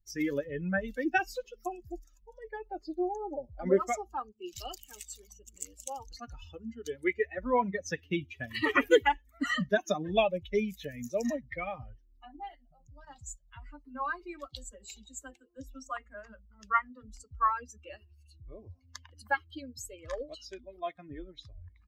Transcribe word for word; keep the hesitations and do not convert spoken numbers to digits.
seal it in, maybe. That's such a thoughtful. Oh my god, that's adorable. And, and we also got, found the birdhouse recently as well. It's like a hundred. We get everyone gets a keychain. Yeah. That's a lot of keychains. Oh my god. And then up west, I have no idea what this is. She just said that this was like a, a random surprise gift. Oh. It's vacuum sealed. What's it look like on the other side?